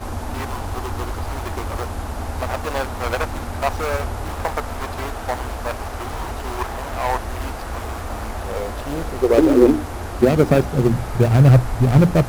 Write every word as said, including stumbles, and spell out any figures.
würde, würde das entwickeln. Also man hat ja eine, eine relativ krasse Kompatibilität von Zoom zu Hangout, Meet und, und äh, Teams und so weiter. Mhm. Ja, das heißt, also der eine hat die eine Plattform,